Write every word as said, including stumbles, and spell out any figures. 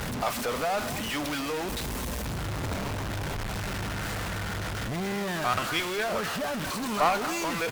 After that, you will load. Yeah. And here we are, back on the